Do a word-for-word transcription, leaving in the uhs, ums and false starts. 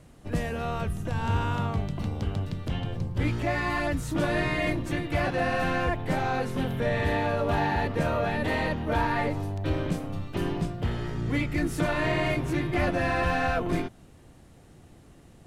Little song. We can swing together cause we feel we're doing it right. We can swing together. We